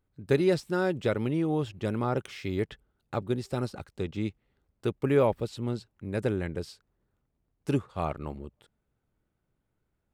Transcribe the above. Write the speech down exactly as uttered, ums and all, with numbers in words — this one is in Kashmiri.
دریں اثنا جرمنی اوس ڈنمارک شیٹھ، افغانستانس اکتأجی تہٕ پلے آفس منٛز نیدرلینڈس تٔرہ ہارنوومُت۔